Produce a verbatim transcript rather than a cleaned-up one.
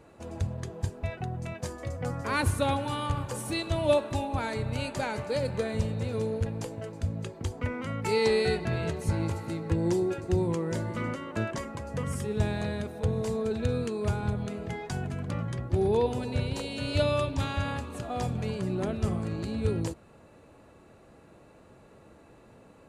a sọ wọn sínú okùn àìnígbàgbé gbẹ̀yìn ni o. Èmi ti fi gbogbo rẹ̀ sílẹ̀ f'Olúwa mi, òun ni yóò máa tọ́ mi lọ́nà yìí o.